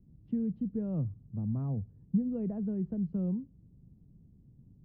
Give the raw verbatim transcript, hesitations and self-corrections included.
Trừ Trippier và Mount, những người đã rời sân sớm